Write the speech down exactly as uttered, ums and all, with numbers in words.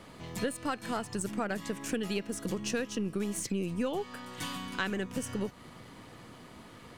This podcast is a product of Trinity Episcopal Church in Greece, New York. I'm an Episcopal